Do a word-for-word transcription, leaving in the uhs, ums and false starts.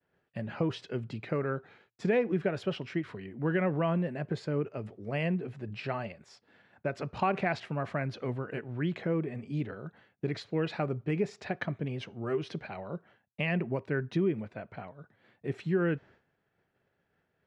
and host of Decoder. Today, we've got a special treat for you. We're going to run an episode of Land of the Giants. That's a podcast from our friends over at Recode and Eater that explores how the biggest tech companies rose to power and what they're doing with that power. If you're a